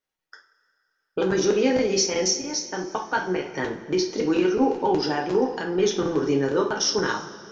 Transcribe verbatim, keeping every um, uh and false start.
La majoria de llicències tampoc permeten distribuir-lo o usar-lo amb més d'un ordinador personal.